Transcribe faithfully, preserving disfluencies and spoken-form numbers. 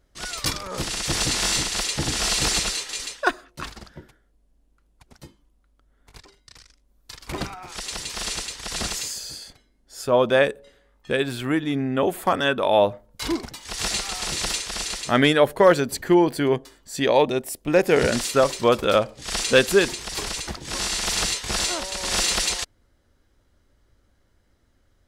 So that that is really no fun at all. I mean, of course, it's cool to see all that splatter and stuff, but uh, that's it.